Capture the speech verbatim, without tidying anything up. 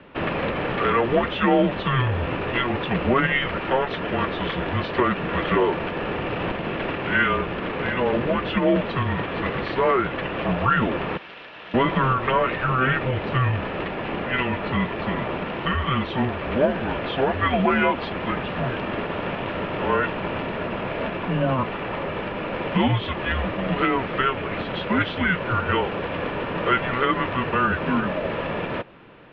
And I want y'all to, you know, to weigh the consequences of this type of a job. And, you know, I want y'all to, to decide for real whether or not you're able to, you know, to, to do this over the long run. So I'm going to lay out some things for you. Alright? For those of you who have families, especially if you're young, and you haven't been married very long,